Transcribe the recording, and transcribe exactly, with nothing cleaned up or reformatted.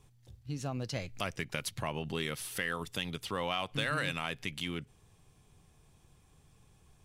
he's on the take. I think that's probably a fair thing to throw out there, mm-hmm. and I think you would